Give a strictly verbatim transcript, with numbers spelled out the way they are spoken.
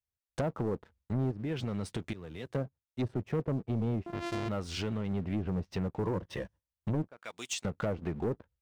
Так вот, неизбежно наступило лето, и с учетом имеющейся у нас с женой недвижимости на курорте, мы, как обычно, каждый год